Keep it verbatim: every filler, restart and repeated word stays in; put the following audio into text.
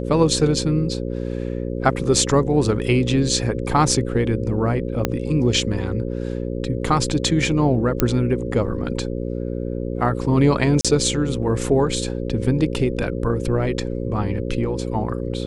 Fellow citizens, after the struggles of ages had consecrated the right of the Englishman to constitutional representative government, our colonial ancestors were forced to vindicate that birthright by an appeal to arms.